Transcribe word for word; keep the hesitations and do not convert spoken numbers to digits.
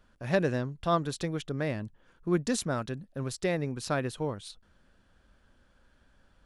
Ahead of them, Tom distinguished a man who had dismounted and was standing beside his horse.